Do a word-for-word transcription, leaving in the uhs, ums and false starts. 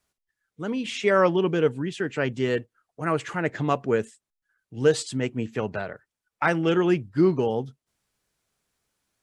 let me share a little bit of research I did when I was trying to come up with lists to make me feel better. I literally Googled